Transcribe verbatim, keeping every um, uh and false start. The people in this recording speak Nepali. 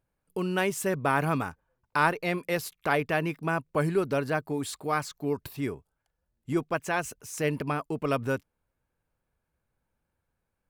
उन्नाइस सय बाह्रमा आरएमएस टाइटानिकमा पहिलो दर्जाको स्क्वास कोर्ट थियो, यो पचास सेन्टमा उपलब्ध